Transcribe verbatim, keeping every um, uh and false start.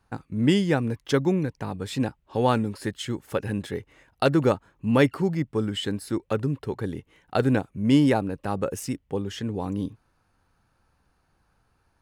ꯃꯤ ꯌꯥꯝꯅ ꯆꯒꯨꯡꯅ ꯇꯥꯕꯁꯤꯅ ꯍꯋꯥ ꯅꯨꯡꯁꯤꯠꯁꯨ ꯐꯠꯍꯟꯗ꯭ꯔꯦ ꯑꯗꯨꯒ ꯃꯩꯈꯨꯒꯤ ꯄꯣꯂꯨꯁꯟꯁꯨ ꯑꯗꯨꯝ ꯊꯣꯛꯍꯜꯂꯤ꯫ ꯑꯗꯨꯅ ꯃꯤ ꯌꯥꯝꯅ ꯇꯥꯕ ꯑꯁꯤ ꯄꯣꯂꯨꯁꯟ ꯋꯥꯡꯉꯤ꯫